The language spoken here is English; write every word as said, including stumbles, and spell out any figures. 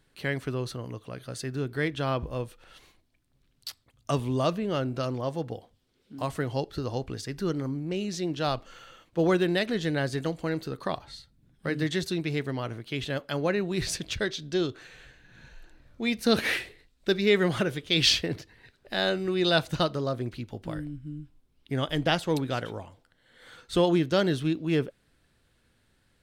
caring for those who don't look like us. They do a great job of of loving on the unlovable, mm-hmm. offering hope to the hopeless. They do an amazing job. But where they're negligent as they don't point them to the cross, right? Mm-hmm. They're just doing behavior modification. And what did we as a church do? We took the behavior modification and we left out the loving people part, mm-hmm. you know, and that's where we got it wrong. So what we've done is we, we have